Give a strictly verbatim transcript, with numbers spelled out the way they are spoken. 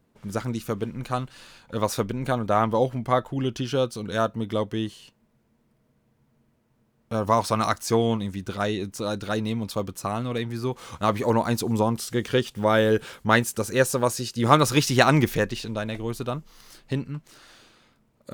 Sachen, die ich verbinden kann, äh, was verbinden kann. Und da haben wir auch ein paar coole T-Shirts und er hat mir, glaube ich, äh, war auch so eine Aktion, irgendwie drei, drei nehmen und zwei bezahlen oder irgendwie so. Und da habe ich auch noch eins umsonst gekriegt, weil meins, das erste, was ich, die haben das richtig ja angefertigt in deiner Größe dann, hinten.